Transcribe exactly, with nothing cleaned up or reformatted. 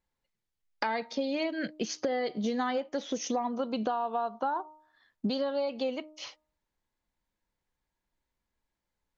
Erkeğin işte cinayetle suçlandığı bir davada bir araya gelip